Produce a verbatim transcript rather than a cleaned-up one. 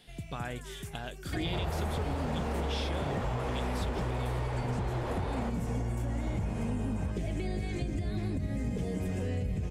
by uh, creating some sort of weekly show in social media.